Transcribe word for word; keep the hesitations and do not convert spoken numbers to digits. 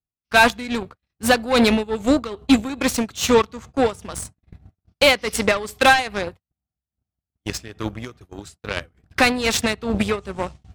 Каждый люк. Загоним его в угол и выбросим к черту в космос. Это тебя устраивает? Если это убьет его, устраивает. Конечно, это убьет его.